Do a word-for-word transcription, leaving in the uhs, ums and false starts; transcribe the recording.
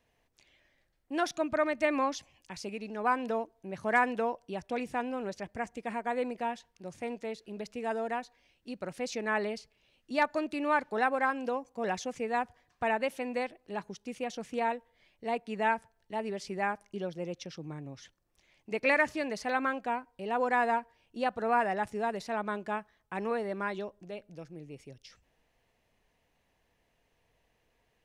Nos comprometemos a seguir innovando, mejorando y actualizando nuestras prácticas académicas, docentes, investigadoras y profesionales y a continuar colaborando con la sociedad para defender la justicia social, la equidad, la diversidad y los derechos humanos. Declaración de Salamanca, elaborada y aprobada en la ciudad de Salamanca a nueve de mayo de dos mil dieciocho.